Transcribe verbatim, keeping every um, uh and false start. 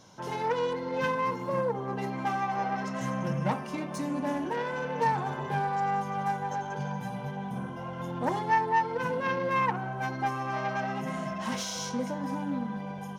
Carrying your moving thoughts will rock you to the land of love. Oh la la la la la la. Hush, little hum.